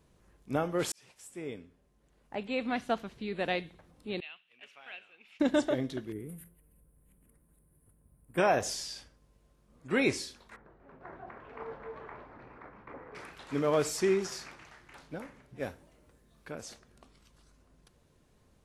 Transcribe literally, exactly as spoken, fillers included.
Number sixteen. I gave myself a few that I, you know, as presents. It's going to be Grèce. Greece. Numéro six. No? Yeah. Grèce.